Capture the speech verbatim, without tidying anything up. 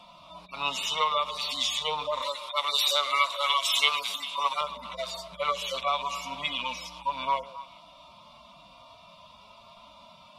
anunció la decisión de restablecer las relaciones diplomáticas de los Estados Unidos con Nueva